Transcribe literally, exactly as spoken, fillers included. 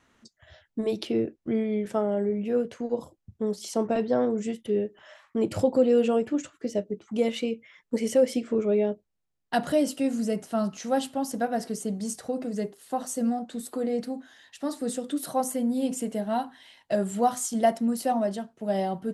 mais que le, enfin, le lieu autour, on s'y sent pas bien ou juste euh, on est trop collé aux gens et tout, je trouve que ça peut tout gâcher. Donc c'est ça aussi qu'il faut que je regarde. Après, est-ce que vous êtes, enfin, tu vois, je pense que c'est pas parce que c'est bistrot que vous êtes forcément tous collés et tout. Je pense qu'il faut surtout se renseigner, et cetera. Euh, voir si l'atmosphère, on va dire, pourrait un peu